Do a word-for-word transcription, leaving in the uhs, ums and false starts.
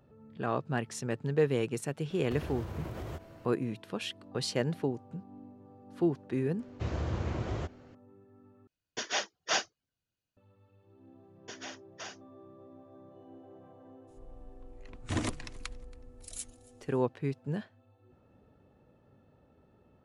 La oppmerksomheten bevege seg til hele foten, og utforsk og kjenn foten, fotbuen. Trådputene.